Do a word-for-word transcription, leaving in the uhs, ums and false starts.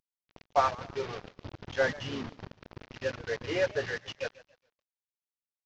pelo Jardim Viana Berleta, Jardim